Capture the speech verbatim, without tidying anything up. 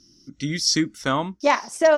Do you soup film? Yeah. So